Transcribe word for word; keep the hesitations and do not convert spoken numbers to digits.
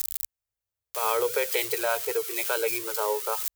पहाड़ों पे टेंट लगा के रुकने का अलग ही मजा होगा।